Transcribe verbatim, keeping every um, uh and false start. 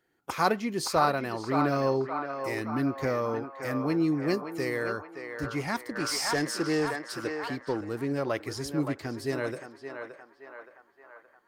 How did you decide on El Reno and Minco? And when you went there, did you have to be sensitive to the people living there? Like, as this movie comes in, are the